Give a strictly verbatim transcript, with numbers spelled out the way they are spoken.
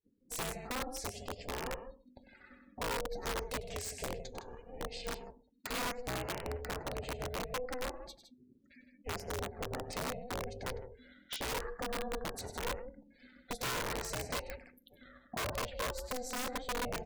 sehr kurzsichtig war und ein dickes Kind war. Ich habe eine körperliche Bewegung gehabt, erst in der Pubertät bin ich dann schlank geworden, Gott sei Dank, bis dahin war ich sehr dick. Und ich wusste, sage ich mir,